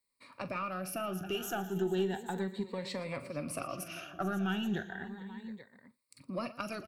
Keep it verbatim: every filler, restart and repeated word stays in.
about ourselves based off of the way that other people are showing up for themselves. A reminder. What other